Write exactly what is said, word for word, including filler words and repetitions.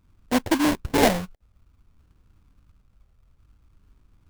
I could not play.